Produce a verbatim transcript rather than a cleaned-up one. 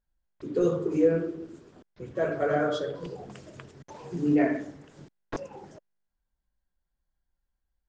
y todos pudieron estar parados aquí y mirar.